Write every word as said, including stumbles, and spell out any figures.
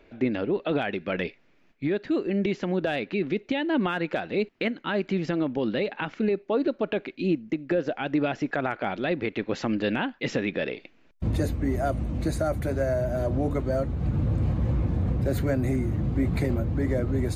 दिनहरू अगाडि बढे। यथु इन्डी समुदायकी वित्याना मारिकाले एनआईटीभीसँग बोल्दै आफूले पहिलो पटक यी दिग्गज आदिवासी कलाकारलाई भेटेको सम्झना यसरी गरे। Just be up, just after the uh, walkabout, that's when he became a bigger, bigger